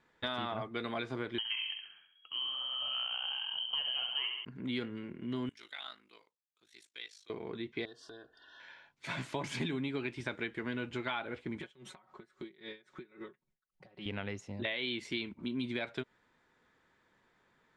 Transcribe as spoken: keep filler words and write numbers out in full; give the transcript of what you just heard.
Ah, bene o male saperli. Io non giocando così spesso di P S, forse è l'unico che ti saprei più o meno giocare, perché mi piace un sacco Squirrel Girl. Carina lei, sì. Lei sì, mi, mi diverte